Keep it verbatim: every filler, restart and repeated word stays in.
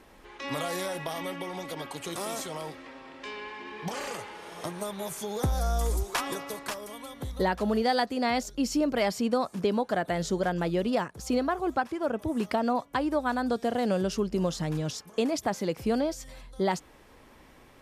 Mira, yeah, bájame el volumen que me escucho distorsionado. Andamos fugados y estos cabrones. La comunidad latina es y siempre ha sido demócrata en su gran mayoría. Sin embargo, el Partido Republicano ha ido ganando terreno en los últimos años. En estas elecciones, las